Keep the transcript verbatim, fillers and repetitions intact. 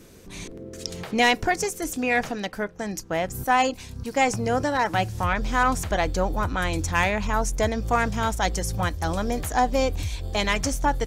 Now, I purchased this mirror from the Kirkland's website. You guys know that I like farmhouse, but I don't want my entire house done in farmhouse. I just want elements of it. And I just thought the